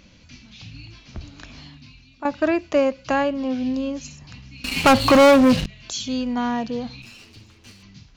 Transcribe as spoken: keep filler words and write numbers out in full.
покрытые тайной вниз по крови чинаре